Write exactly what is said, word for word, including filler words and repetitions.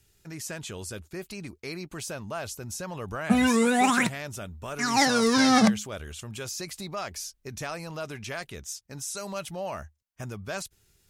And Essentials at fifty to eighty percent less than similar brands. Get your hands on buttery soft cashmere sweaters from just sixty bucks, Italian leather jackets, and so much more. And the best